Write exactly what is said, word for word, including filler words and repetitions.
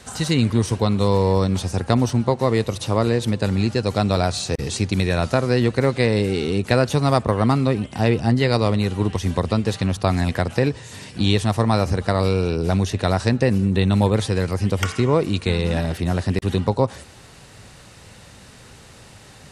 Sí, sí, incluso cuando nos acercamos un poco había otros chavales Metal Militia tocando a las eh, siete y media de la tarde. Yo creo que cada chozna va programando y hay, han llegado a venir grupos importantes que no estaban en el cartel y es una forma de acercar al, la música a la gente, de no moverse del recinto festivo y que al final la gente disfrute un poco.